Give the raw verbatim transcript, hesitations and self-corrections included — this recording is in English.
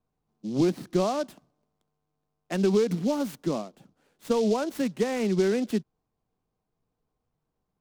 with God, and the Word was God. So once again, we're into